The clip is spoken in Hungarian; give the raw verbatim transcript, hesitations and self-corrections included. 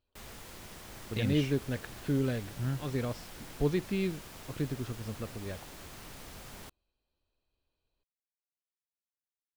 hogy Én a nézőknek is. főleg hm? azért az pozitív, a kritikusok viszont le fogják